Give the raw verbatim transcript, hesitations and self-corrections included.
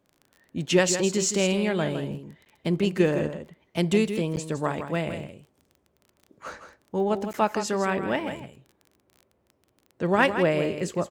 You just need to stay in your lane and be good and do things the right way. Well, what the fuck is the right way? The right way is what